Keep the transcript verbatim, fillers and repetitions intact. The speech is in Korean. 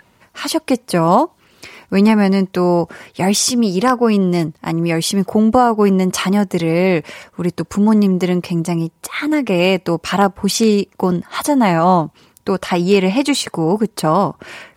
하셨겠죠? 왜냐면은 또 열심히 일하고 있는 아니면 열심히 공부하고 있는 자녀들을 우리 또 부모님들은 굉장히 짠하게 또 바라보시곤 하잖아요. 또 다 이해를 해주시고, 그쵸?